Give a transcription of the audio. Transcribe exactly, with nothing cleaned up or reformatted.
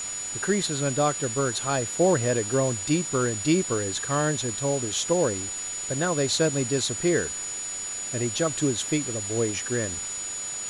The creases on Doctor Bird's high forehead had grown deeper and deeper as Carnes had told his story, but now they suddenly disappeared, and he jumped to his feet with a boyish grin.